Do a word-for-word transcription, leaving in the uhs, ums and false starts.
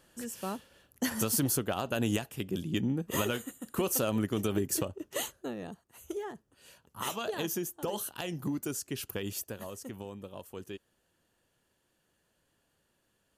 Das ist wahr. Du hast ihm sogar deine Jacke geliehen, weil er kurzärmelig unterwegs war. Naja, ja. Aber ja, es ist doch ein gutes Gespräch daraus geworden, darauf wollte ich.